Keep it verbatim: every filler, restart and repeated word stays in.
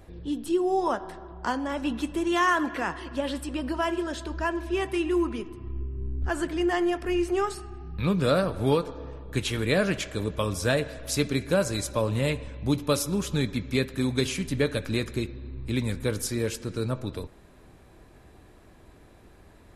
Идиот! Она вегетарианка! Я же тебе говорила, что конфеты любит. А заклинание произнес? Ну да, вот. Кочевряжечка, выползай, все приказы исполняй, будь послушной пипеткой, угощу тебя котлеткой. Или нет, кажется, я что-то напутал.